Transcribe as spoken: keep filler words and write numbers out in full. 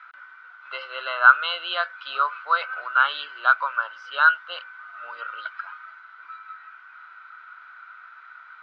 Desde la Edad Media, Quío fue una isla comerciante muy rica.